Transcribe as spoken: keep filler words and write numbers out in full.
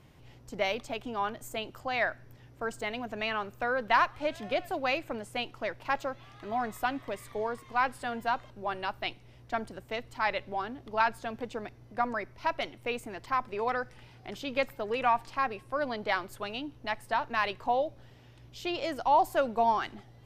Today, taking on Saint Clair. First inning with a man on third. That pitch gets away from the Saint Clair catcher, and Lauren Sundquist scores. Gladstone's up one nothing. Jump to the fifth, tied at one. Gladstone pitcher Montgomery Pepin facing the top of the order, and she gets the leadoff Tabby Furlan down swinging. Next up, Maddie Cole. She is also gone.